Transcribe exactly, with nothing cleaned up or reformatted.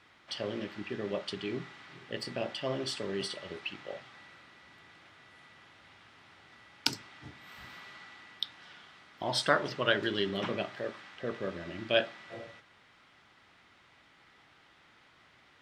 telling a computer what to do. It's about telling stories to other people. I'll start with what I really love about pair, pair programming, but